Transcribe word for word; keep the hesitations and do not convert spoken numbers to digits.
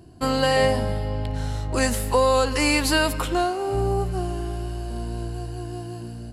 Land with four leaves of clover.